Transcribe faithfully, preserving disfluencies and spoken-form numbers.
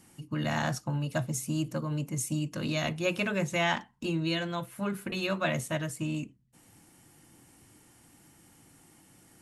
películas, con mi cafecito, con mi tecito. Ya, ya quiero que sea invierno full frío para estar así.